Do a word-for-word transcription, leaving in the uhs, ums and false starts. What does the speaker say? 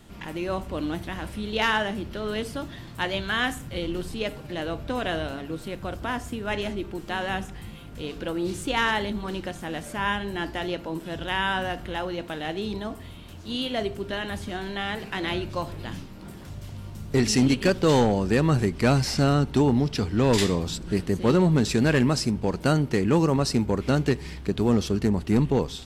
a Dios por nuestras afiliadas y todo eso. Además, eh, Lucía, la doctora Lucía Corpazzi, varias diputadas eh, provinciales, Mónica Salazar, Natalia Ponferrada, Claudia Paladino y la diputada nacional Anaí Costa. El sindicato de amas de casa tuvo muchos logros. Este, sí. ¿Podemos mencionar el más importante, el logro más importante que tuvo en los últimos tiempos?